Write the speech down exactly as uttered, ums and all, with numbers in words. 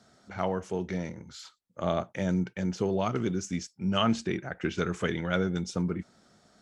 powerful gangs. Uh, and, and so a lot of it is these non-state actors that are fighting rather than somebody